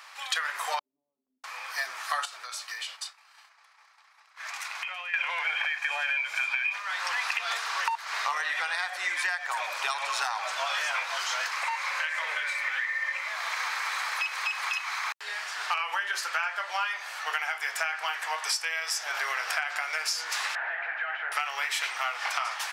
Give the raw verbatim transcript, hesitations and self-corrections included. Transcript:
determining quality in arson investigations. Charlie is moving the safety line into position. All right, thank you. All right, you're going to have to use echo. Delta's out. Oh, yeah, that's right. Echo has three. Uh, we're just a backup line. We're going to have the attack line come up the stairs and do an attack on this in conjunction with ventilation out of the top.